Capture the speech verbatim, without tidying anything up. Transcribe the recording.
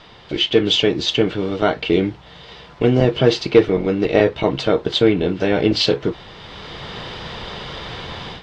which demonstrate the strength of a vacuum. When they are placed together and when the air pumped out between them, they are inseparable.